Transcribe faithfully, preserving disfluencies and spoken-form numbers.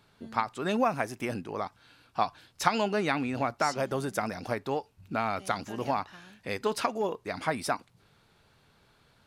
五趴。昨天万海是跌很多啦，好，长荣跟阳明的话，大概都是涨两块多，那涨幅的话，哎，都超过两趴以上。